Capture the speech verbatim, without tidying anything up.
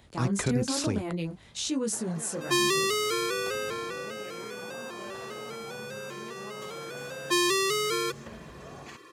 Downstairs on sleep. the landing, she was soon surrounded.